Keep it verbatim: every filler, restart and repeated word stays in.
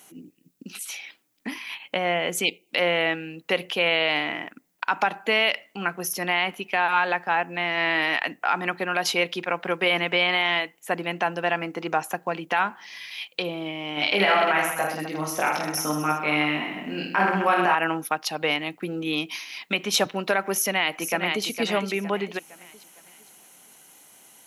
Mhmm, sì. Ehm, sì, ehm, perché a parte una questione etica, la carne, ehm, a meno che non la cerchi proprio bene, bene, sta diventando veramente di bassa qualità, ehm, ed è ormai stato dimostrato insomma che, mhmm, a lungo andare non faccia bene. Quindi mettici appunto la questione etica, mettici che c'è un bimbo di due